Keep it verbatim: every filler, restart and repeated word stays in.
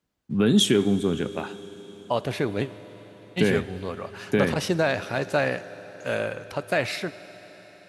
文学工作者吧？哦，他是个文文学工作者。那他现在还在呃，他在世